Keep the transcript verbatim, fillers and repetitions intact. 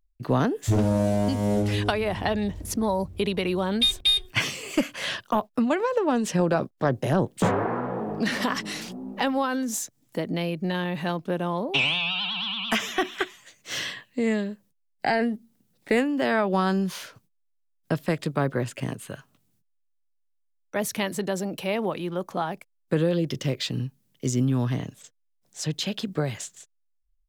Ones? Oh, yeah, um, small, itty-bitty ones. Oh, and what about the ones held up by belts? And ones that need no help at all. Yeah. And then there are ones affected by breast cancer. Breast cancer doesn't care what you look like. But early detection is in your hands. So check your breasts.